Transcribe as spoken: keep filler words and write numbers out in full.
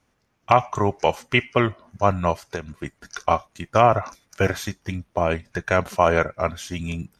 A group of people, one of them with a guitar, were sitting by the campfire and singing